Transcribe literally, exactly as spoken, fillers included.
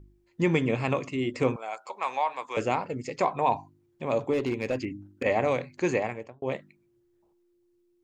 Như mình ở Hà Nội thì thường là cốc nào ngon mà vừa giá thì mình sẽ chọn, đúng không? Nhưng mà ở quê thì người ta chỉ rẻ thôi, cứ rẻ là người ta mua ấy.